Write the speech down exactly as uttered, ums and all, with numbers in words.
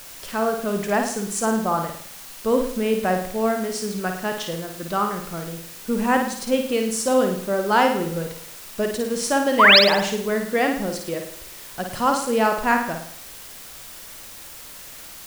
calico dress and sunbonnet, both made by poor Missus McCutcheon of the Donner Party, who had to take in sewing for a livelihood, but to the seminary I should wear Grandpa's gift, a costly alpaca.